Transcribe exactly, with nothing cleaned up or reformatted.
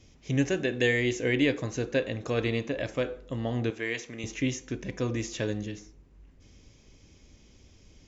He noted that there is already a concerted and coordinated effort among the various ministries to tackle these challenges.